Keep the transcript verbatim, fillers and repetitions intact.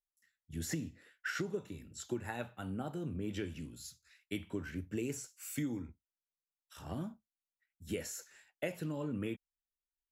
You see, sugar canes could have another major use. It could replace fuel. Huh? Yes, ethanol made